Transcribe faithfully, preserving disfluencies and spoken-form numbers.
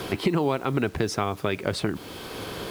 like, you know what, I'm going to piss off like a certain